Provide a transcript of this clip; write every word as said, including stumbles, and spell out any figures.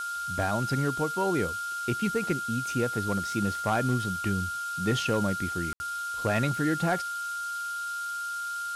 Balancing your portfolio. If you think an E T F is one of Sina's five moves of doom, this show might be for you. Planning for your tax